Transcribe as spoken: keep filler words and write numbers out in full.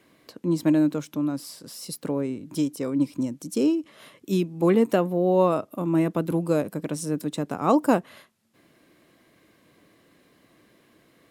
несмотря на то, что у нас с сестрой дети, а у них нет детей. И более того, моя подруга как раз из этого чата Алка